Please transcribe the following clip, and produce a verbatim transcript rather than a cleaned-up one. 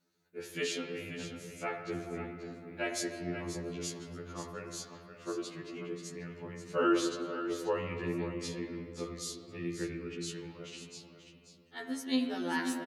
efficiently and effectively execute on the logistics of the conference from a strategic standpoint first, before you dig into those nitty-gritty logistical questions. And this being the last